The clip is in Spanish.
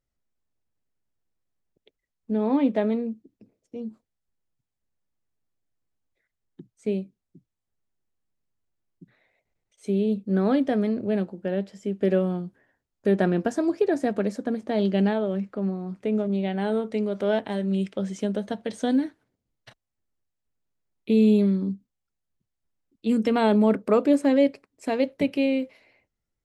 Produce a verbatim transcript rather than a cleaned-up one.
No, y también, sí, sí, sí, no, y también, bueno, cucarachas sí, pero, pero también pasa mujer, o sea, por eso también está el ganado, es como, tengo mi ganado, tengo toda a mi disposición todas estas personas, y, y un tema de amor propio, saber, saberte que